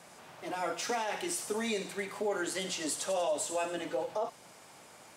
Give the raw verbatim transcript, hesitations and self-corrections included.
And our track is three and three quarters inches tall, so I'm going to go up